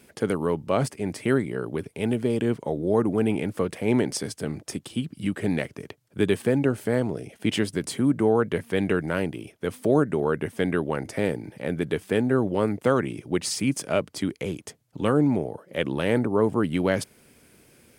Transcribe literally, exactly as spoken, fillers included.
to the robust interior with innovative, award-winning infotainment system to keep you connected. The Defender family features the two-door Defender ninety, the four-door Defender one ten, and the Defender one thirty, which seats up to eight. Learn more at Land Rover U S.